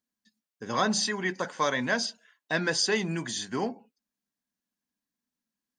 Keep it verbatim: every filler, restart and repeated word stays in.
Dɣa nsiwel i ṭṭakfaṛ-ines, amasay n ugezdu